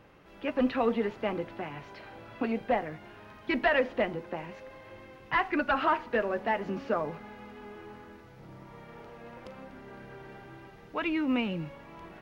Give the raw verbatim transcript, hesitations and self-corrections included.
Giffen told you to spend it fast. Well, you'd better. You'd better spend it fast. Ask him at the hospital if that isn't so. What do you mean?